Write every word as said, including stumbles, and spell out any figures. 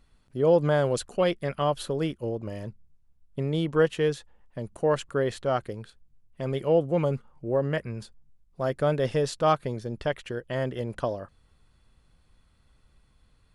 The old man was quite an obsolete old man, in knee breeches and coarse gray stockings, and the old woman wore mittens, like unto his stockings in texture and in color.